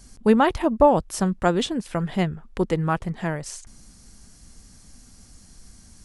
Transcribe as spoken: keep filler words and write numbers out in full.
We might have bought some provisions from him, put in Martin Harris.